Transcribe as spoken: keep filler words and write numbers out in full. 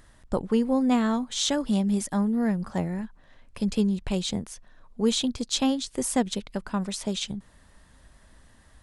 "But we will now show him his own room, Clara," continued Patience, wishing to change the subject of conversation.